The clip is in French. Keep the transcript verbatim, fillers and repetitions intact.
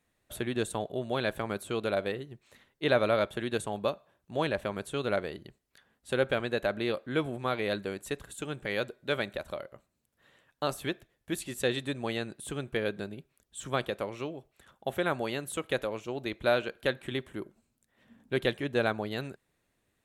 absolue de son haut moins la fermeture de la veille, et la valeur absolue de son bas moins la fermeture de la veille. Cela permet d'établir le mouvement réel d'un titre sur une période de vingt-quatre heures. Ensuite, puisqu'il s'agit d'une moyenne sur une période donnée, souvent quatorze jours, on fait la moyenne sur quatorze jours des plages calculées plus haut. Le calcul de la moyenne